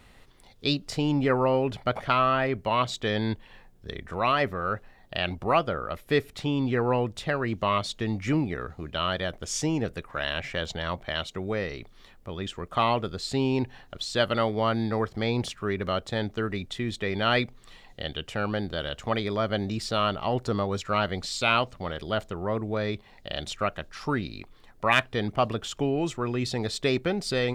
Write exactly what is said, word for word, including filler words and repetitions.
eighteen-year-old Makai Boston, the driver, and brother of fifteen-year-old Terry Boston, Junior, who died at the scene of the crash, has now passed away. Police were called to the scene of seven oh one North Main Street about ten thirty Tuesday night and determined that a twenty eleven Nissan Altima was driving south when it left the roadway and struck a tree. Brockton Public Schools releasing a statement saying